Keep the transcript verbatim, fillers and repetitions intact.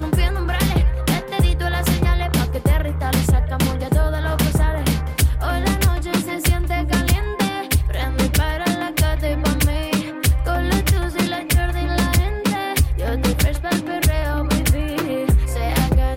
rompiendo umbrales. Este dito las señales pa' que te restales. Sacamos ya todos los pesares. Hoy la noche se siente caliente. Prende para la cata y pa' mí. Con la tus y la Jordan la gente. Yo te fresh pa'l perreo, baby. Se haga